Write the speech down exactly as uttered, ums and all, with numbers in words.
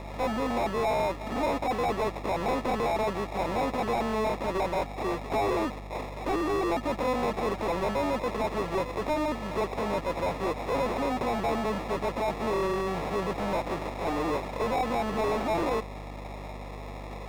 Ogólna dla mąka dla dziecka, mąka dla rodzica, mąka dla mniejsza, dla babci. Pomóc, podwójne potrójne córkom, no bo nie potrafisz dziecku pomóc, dziecko nie potrafi. Roślinkom będąc nie potrafi wytłumaczyć, co nie jest. Uważam, że leżamy